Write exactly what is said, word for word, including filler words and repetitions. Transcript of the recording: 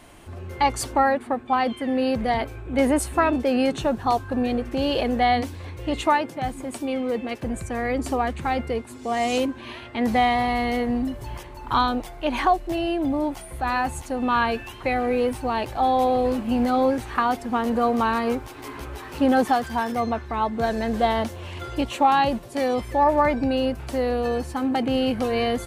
Expert replied to me that this is from the YouTube help community, and then he tried to assist me with my concerns, so I tried to explain, and then um, it helped me move fast to my queries, like, oh, he knows how to handle my he knows how to handle my problem, and then he tried to forward me to somebody who is